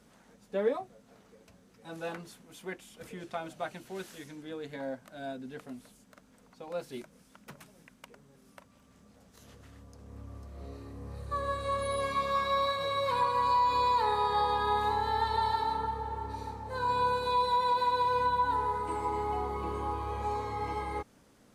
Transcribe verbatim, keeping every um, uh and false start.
stereo, and then switch a few times back and forth so you can really hear uh, the difference. So let's see.